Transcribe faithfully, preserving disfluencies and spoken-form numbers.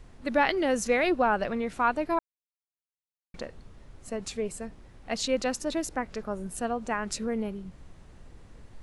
"The Breton knows very well that when your father got it," said Teresa, as she adjusted her spectacles and settled down to her knitting.